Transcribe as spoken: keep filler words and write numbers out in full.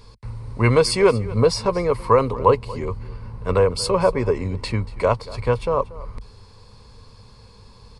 We miss you and miss having a friend like you, and I am so happy that you two got to catch up.